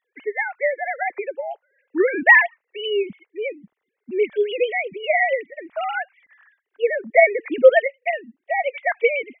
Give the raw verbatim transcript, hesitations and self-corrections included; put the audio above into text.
because out there that are reputable, rebut these, these misleading ideas and thoughts, you know, then the people that, that, that accepted